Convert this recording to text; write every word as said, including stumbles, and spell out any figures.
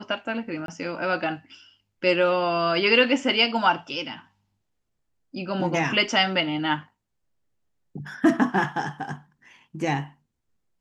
gustar todo el esgrima, sí, es bacán. Pero yo creo que sería como arquera. Y como con Ya. flecha envenenada. Ya.